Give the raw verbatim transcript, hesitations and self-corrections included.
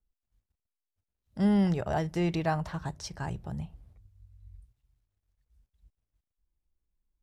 음, 아들이랑 다 같이 가, 이번에.